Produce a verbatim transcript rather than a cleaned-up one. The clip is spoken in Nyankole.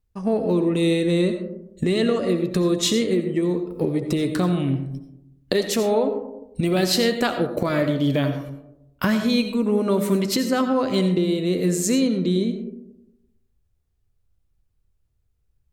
Aho orurere rero ebitookye ebyo obiteekamu ekyo nibakyeta okwaririra. Ahaiguru nofundikizaho endeere ezindi